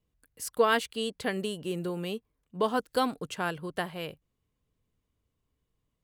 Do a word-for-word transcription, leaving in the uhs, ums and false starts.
Squash کی ٹھنڈی گیندوں میں بہت کم اچھال ہوتا ہے۔